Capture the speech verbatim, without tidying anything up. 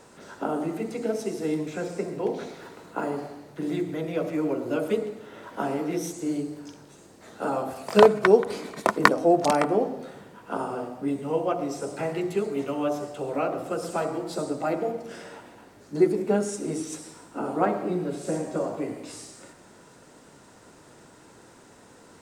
Uh, Leviticus is an interesting book. I believe many of you will love it. Uh, it is the uh, third book in the whole Bible. Uh, we know what is the Pentateuch. We know what's the Torah, the first five books of the Bible. Leviticus is uh, right in the center of it.